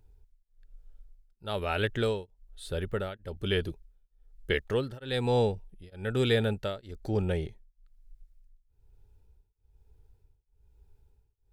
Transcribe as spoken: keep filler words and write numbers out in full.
నా వాలెట్లో సరిపడా డబ్బు లేదు, పెట్రోల్ ధరలేమో ఎన్నడూ లేనంత ఎక్కువున్నాయి.